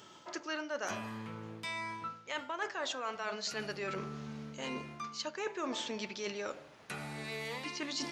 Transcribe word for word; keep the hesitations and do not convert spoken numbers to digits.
Yaptıklarında da. Yani bana karşı olan davranışlarında diyorum. Yani şaka yapıyormuşsun gibi geliyor. Bir türlü ciddi